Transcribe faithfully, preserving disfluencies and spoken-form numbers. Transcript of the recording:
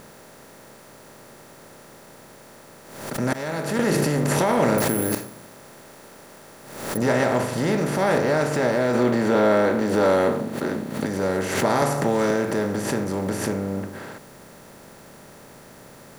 Naja, natürlich, die Frau natürlich. Ja, ja, auf jeden Fall. Er ist ja eher so dieser, dieser, dieser Spaßbold, der ein bisschen so ein bisschen